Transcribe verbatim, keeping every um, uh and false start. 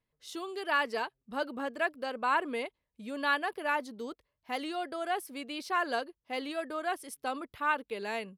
शुंग राजा भगभद्रक दरबारमे यूनानक राजदूत हेलिओडोरस विदिशा लग हेलिओडोरस स्तम्भ ठाढ़ कयलनि।